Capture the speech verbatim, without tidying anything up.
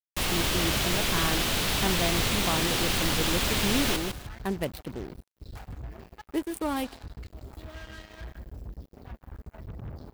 some seeds in the pan and then combine it with some delicious noodles and vegetables. This is like